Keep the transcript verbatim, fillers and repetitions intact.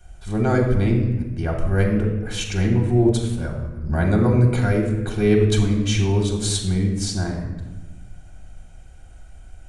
Through an opening at the upper end, a stream of water fell and ran along the cave, clear between shores of smooth sand.